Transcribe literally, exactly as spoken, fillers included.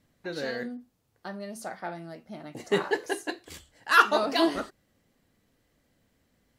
There. I'm gonna start having like panic attacks. Oh, God.